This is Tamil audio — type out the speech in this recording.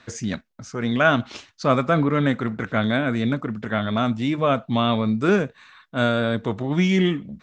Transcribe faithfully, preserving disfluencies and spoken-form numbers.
அவசியம். சரிங்களா? ஸோ அதத்தான் குருவனை குறிப்பிட்டிருக்காங்க. அது என்ன குறிப்பிட்டிருக்காங்கன்னா, ஜீவாத்மா வந்து அ இப்போ புவியில்